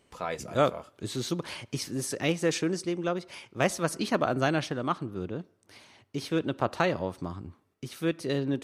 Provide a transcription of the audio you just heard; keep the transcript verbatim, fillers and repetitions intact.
Preis einfach. Ja, es ist super. Ich, es ist eigentlich ein sehr schönes Leben, glaube ich. Weißt du, was ich aber an seiner Stelle machen würde? Ich würde eine Partei aufmachen. Ich würde äh, eine